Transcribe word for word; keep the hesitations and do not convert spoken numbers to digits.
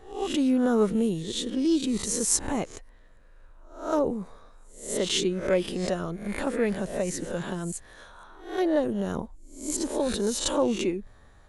What do you know of me that should lead you to suspect—" "Oh," said she, breaking down, and covering her face with her hands, "I know now. Mister Thornton has told you.